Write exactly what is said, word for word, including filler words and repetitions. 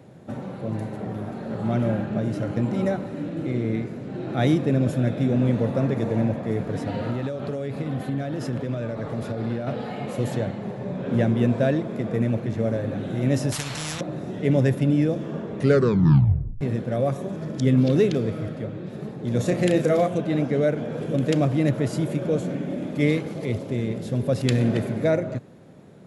con el hermano país Argentina. Eh, ahí tenemos un activo muy importante que tenemos que preservar. Y el otro eje, el final, es el tema de la responsabilidad social y ambiental que tenemos que llevar adelante. Y en ese sentido hemos definido claramente ejes de trabajo y el modelo de gestión. Y los ejes de trabajo tienen que ver con temas bien específicos que este, son fáciles de identificar.